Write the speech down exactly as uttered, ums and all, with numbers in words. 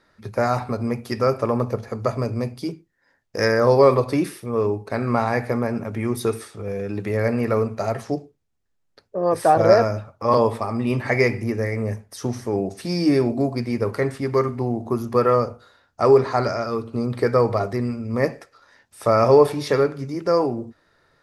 بتاع احمد مكي ده، طالما انت بتحب احمد مكي. آه، هو لطيف، وكان معاه كمان ابي يوسف آه، اللي بيغني، لو انت عارفه. اه، بتاع ف الراب. اه فعاملين حاجة جديدة يعني، هتشوف وفي وجوه جديدة، وكان في برضو كزبرة أول حلقة أو اتنين كده وبعدين مات. فهو في شباب جديدة